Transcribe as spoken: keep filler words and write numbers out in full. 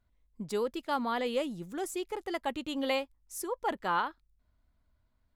ஜோதிகா மாலைய இவ்ளோ சீக்கிரத்துல கட்டிட்டீங்களே, சூப்பர்க்கா.